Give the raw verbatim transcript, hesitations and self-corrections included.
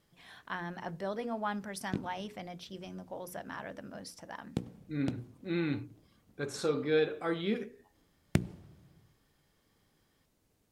um, of building a one percent life and achieving the goals that matter the most to them. Mm, mm, that's so good. Are you...